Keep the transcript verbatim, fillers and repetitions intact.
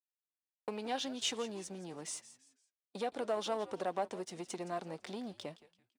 У меня же ничего не изменилось. Я продолжала подрабатывать в ветеринарной клинике,